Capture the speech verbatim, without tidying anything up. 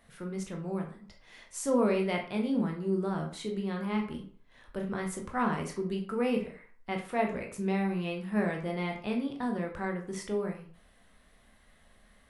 from Mister Morland, sorry that anyone you loved should be unhappy, but my surprise would be greater at Frederick's marrying her than at any other part of the story.